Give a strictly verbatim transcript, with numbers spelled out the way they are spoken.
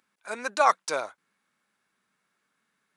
And the doctor.